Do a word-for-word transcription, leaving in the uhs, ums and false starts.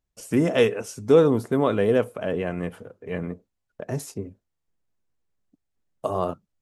بس هي أصل الدول المسلمة قليلة في يعني في يعني في آسيا. اه